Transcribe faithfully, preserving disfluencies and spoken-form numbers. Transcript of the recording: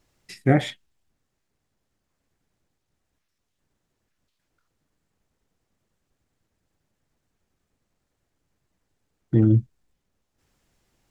Você acha? Sim.